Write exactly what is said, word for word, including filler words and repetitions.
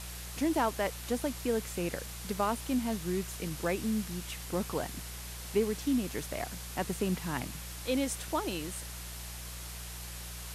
Turns out that, just like Felix Sater, Dvoskin has roots in Brighton Beach, Brooklyn. They were teenagers there at the same time. In his twenties,